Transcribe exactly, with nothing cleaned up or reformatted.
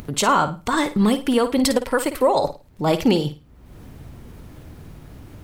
job, but might be open to the perfect role, like me.